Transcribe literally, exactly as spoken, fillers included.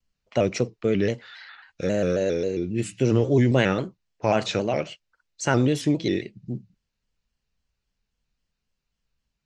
Daha çok böyle e, düsturuna uymayan parçalar. Sen diyorsun ki